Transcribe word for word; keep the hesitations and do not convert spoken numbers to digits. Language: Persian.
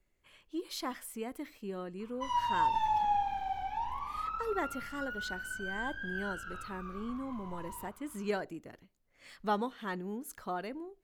یه شخصیت خیالی رو خلق کرد. البته خلق شخصیت نیاز به تمرین و ممارست زیادی داره و ما هنوز کارمون